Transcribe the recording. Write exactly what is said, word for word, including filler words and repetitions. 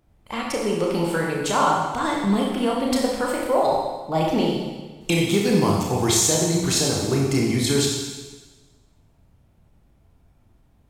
Actively looking for a new job, but might be open to the perfect role, like me. In a given month, over seventy percent of LinkedIn users